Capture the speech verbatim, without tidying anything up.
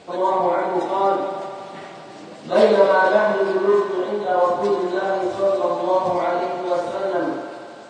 الله عنه قال بينما نحن جلوس عند رسول الله صلى الله عليه وسلم